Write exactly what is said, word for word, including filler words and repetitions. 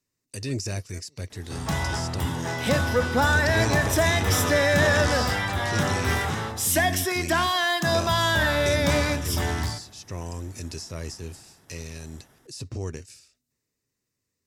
I didn't exactly expect her to, to stumble. Hit replying and texting. Sexy dynamite. Strong and decisive and supportive.